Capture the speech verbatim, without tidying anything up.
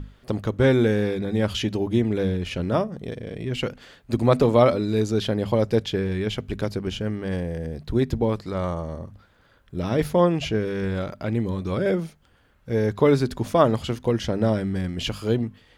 אתה מקבל נניח שדרוגים לשנה, יש דוגמה טובה לזה שאני יכול לתת שיש אפליקציה בשם טוויטבוט לאייפון, שאני מאוד אוהב, כל איזה תקופה, אני חושב כל שנה הם משחררים